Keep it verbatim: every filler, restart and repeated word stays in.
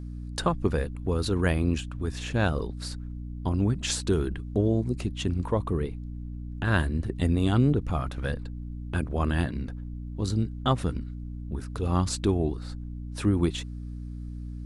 Top of it was arranged with shelves, on which stood all the kitchen crockery, and in the under part of it, at one end, was an oven with glass doors through which